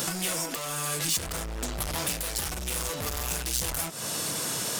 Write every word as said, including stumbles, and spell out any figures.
I'm your body shaker. I wanna make a jam your body shaker.